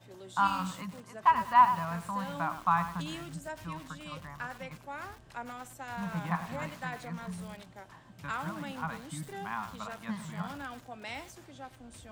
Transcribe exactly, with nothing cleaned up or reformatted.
Um, it's, it's kind of sad though. It's only about five hundred kills per kilogram. Adequar a nossa realidade amazônica a uma indústria que já funciona, a um comércio que já funciona.